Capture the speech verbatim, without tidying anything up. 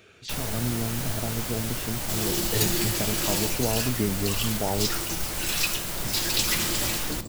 Dışarıdanın yanında herhalde bir on beş yirmi tane internet kablosu vardı. Gözlerimi bağladım.